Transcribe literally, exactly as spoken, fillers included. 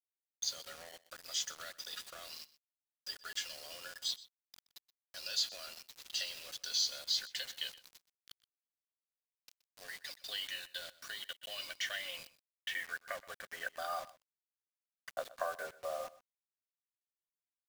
So they're all pretty much directly from the original owners. And this one came with this uh, certificate where he completed uh, pre-deployment training to Republic of Vietnam as part of uh,